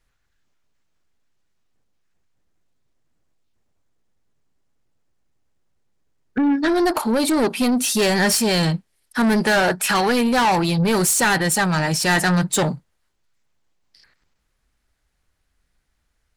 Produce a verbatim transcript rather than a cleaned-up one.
嗯，他们的口味就有偏甜，而且他们的调味料也没有下的像马来西亚这么重。